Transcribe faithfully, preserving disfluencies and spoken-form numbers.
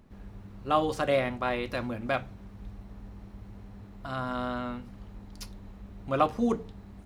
เราแสดงไปแต่เหมือนแบบอ่าเหมือนเราพูด